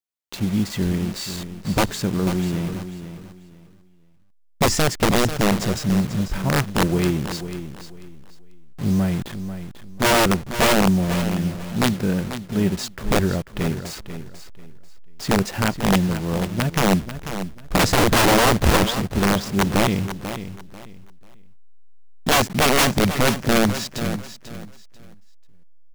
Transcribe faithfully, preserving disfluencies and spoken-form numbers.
T V series, books that we're reading. These things can influence us in, in powerful ways. We might go out of bed in the morning and read the latest Twitter updates, see what's happening in the world. That can put us in a bad person for the rest of the day. Yes, there are the good things to